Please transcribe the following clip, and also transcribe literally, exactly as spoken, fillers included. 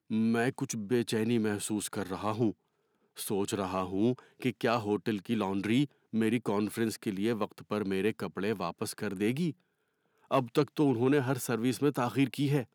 میں کچھ بے چینی محسوس کر رہا ہوں، سوچ رہا ہوں کہ کیا ہوٹل کی لانڈری میری کانفرنس کے لیے وقت پر میرے کپڑے واپس کر دے گی۔ اب تک تو انہوں نے ہر سروس میں تاخیر کی ہے۔